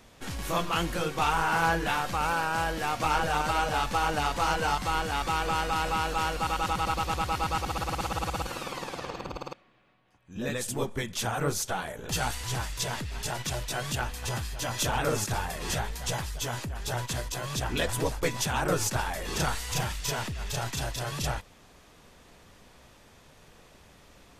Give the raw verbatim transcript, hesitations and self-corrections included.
Vom Uncle Bala Bala Bala Bala Bala Bala Bala Bala Bala. Let's whoop it Charo style. Cha cha cha cha cha cha cha cha cha Charo style. Cha cha cha cha cha cha cha. Let's whoop it Charo style. Cha cha cha cha cha cha cha.